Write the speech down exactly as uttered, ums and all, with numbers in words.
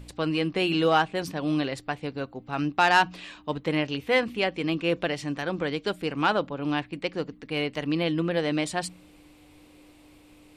correspondiente y lo hacen según el espacio que ocupan. Para obtener licencia tienen que presentar un proyecto firmado por un arquitecto que determine el número de mesas